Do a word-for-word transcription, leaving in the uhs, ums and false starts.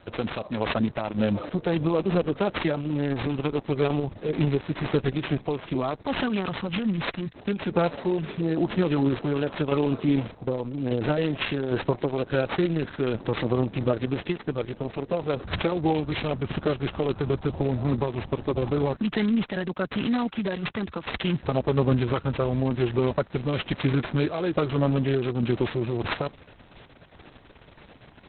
centralno-sanitarnym. Tutaj była duża dotacja z Rządowego Programu Inwestycji Strategicznych Polski Ład. Poseł Jarosław Zieliński. W tym przypadku uczniowie uzyskują lepsze warunki do zajęć sportowo-rekreacyjnych. To są warunki bardziej bezpieczne, bardziej komfortowe. Chciałbym się, aby przy każdej szkole tego typu baza sportowa była. Wiceminister Edukacji i Nauki Dariusz Pętkowski. To na pewno będzie zachęcało młodzież do aktywności fizycznej, ale i także mam nadzieję, że będzie to służyło